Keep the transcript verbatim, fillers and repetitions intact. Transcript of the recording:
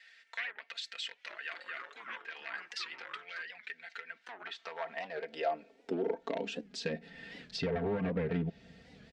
kaivata sitä sotaa ja, ja kuvitella, että siitä tulee jonkinnäköinen puhdistavan energian purkaus, että se siellä huono veri